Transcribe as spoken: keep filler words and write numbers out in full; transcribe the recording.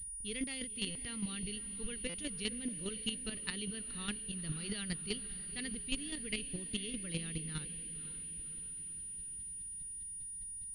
இரண்டாயிரத்தி எட்டாம் ஆண்டில் புகழ்பெற்ற German goal keeper Oliver Khan இந்த மைதானத்தில் தனது பிரியாவிடை போட்டியை விளையாடினார்.